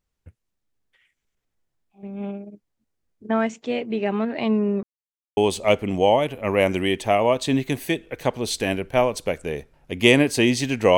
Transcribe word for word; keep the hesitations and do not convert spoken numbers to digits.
Mm, No, es que, digamos, en... Doors open wide around the rear taillights, and you can fit a couple of standard pallets back there. Again, it's easy to drive.